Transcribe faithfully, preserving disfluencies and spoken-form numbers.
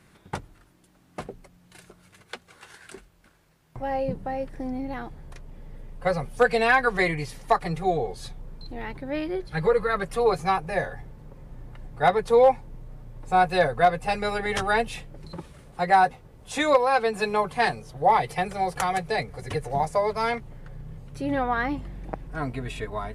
Why, why are you cleaning it out? Because I'm freaking aggravated with these fucking tools. You're aggravated? I go to grab a tool, it's not there. Grab a tool, it's not there. Grab a ten millimeter wrench. I got two elevens and no tens. Why? ten's the most common thing. Because it gets lost all the time? Do you know why? I don't give a shit why.